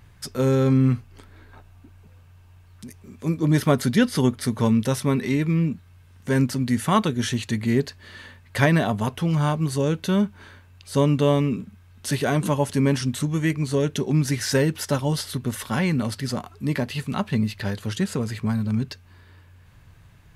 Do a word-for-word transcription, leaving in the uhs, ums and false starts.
ähm, um, um jetzt mal zu dir zurückzukommen, dass man eben, wenn es um die Vatergeschichte geht, keine Erwartung haben sollte, sondern sich einfach auf den Menschen zubewegen sollte, um sich selbst daraus zu befreien, aus dieser negativen Abhängigkeit. Verstehst du, was ich meine damit?